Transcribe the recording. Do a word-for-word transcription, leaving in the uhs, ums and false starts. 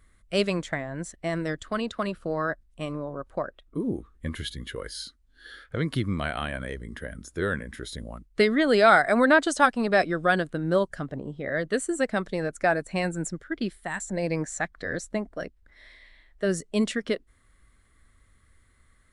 Avingtrans, and their twenty twenty-four annual report. Ooh, interesting choice. I've been keeping my eye on Avingtrans. They're an interesting one. They really are. And we're not just talking about your run-of-the-mill company here. This is a company that's got its hands in some pretty fascinating sectors. Think like those intricate